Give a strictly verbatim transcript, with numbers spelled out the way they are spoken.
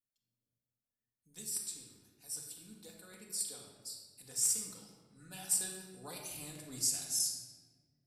This tomb has a few decorated stones and a single, massive right-hand recess.